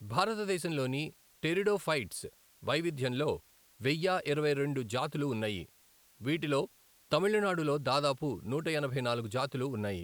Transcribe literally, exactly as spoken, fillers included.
భారతదేశంలోని టెరిడోఫైట్స్ వైవిధ్యంలో వెయ్యా ఇరవై రెండు జాతులు ఉన్నాయి, వీటిలో తమిళనాడులో దాదాపు నూట ఎనభై నాలుగు జాతులు ఉన్నాయి.